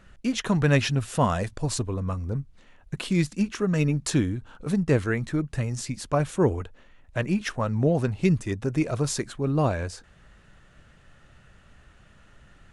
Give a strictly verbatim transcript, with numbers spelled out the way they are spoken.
each combination of five possible among them, accused each remaining two of endeavouring to obtain seats by fraud, and each one more than hinted that the other six were liars.